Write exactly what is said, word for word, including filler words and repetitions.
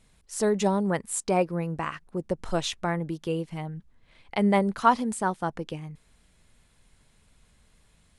Sir John went staggering back with the push Barnaby gave him, and then caught himself up again.